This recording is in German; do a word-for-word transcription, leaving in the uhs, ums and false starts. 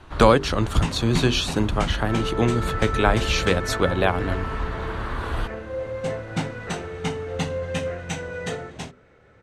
Deutsch und Französisch sind wahrscheinlich ungefähr gleich schwer zu erlernen.